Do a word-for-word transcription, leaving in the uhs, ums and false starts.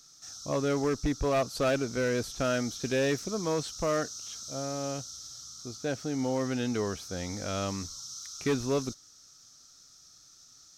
Well, there were people outside at various times today. For the most part, uh, it was definitely more of an indoors thing. Um, kids love the